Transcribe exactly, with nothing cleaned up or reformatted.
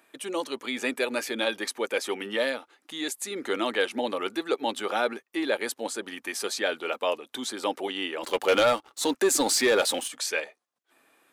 est une entreprise internationale d'exploitation minière qui estime qu'un engagement dans le développement durable et la responsabilité sociale de la part de tous ses employés et entrepreneurs sont essentiels à son succès.